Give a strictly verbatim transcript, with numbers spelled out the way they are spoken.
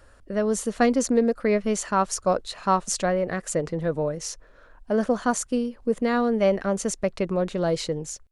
There was the faintest mimicry of his half-Scotch, half-Australian accent in her voice, a little husky, with now and then unsuspected modulations.